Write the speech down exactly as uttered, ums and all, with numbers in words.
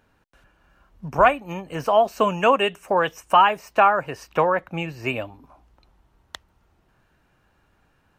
Brighton is also noted for its five-star historic museum.